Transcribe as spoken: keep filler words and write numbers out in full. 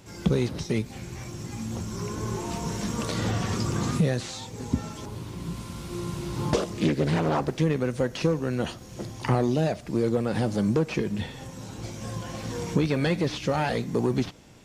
Please speak. Yes. You can have an opportunity, but if our children are left, we are going to have them butchered. We can make a strike, but we'll be